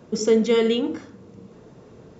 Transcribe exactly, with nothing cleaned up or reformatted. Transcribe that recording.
messenger link.